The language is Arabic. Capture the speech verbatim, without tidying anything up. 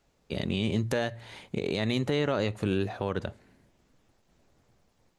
يعني انت يعني انت ايه رأيك في الحوار ده؟